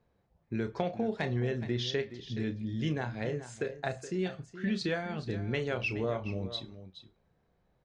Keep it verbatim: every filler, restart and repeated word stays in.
Le concours annuel d'échecs de Linares attire plusieurs des meilleurs joueurs mondiaux.